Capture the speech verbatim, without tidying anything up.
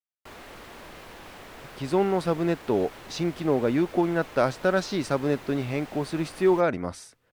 既存のサブネットを新機能が有効になった新しいサブネットに変更する必要があります。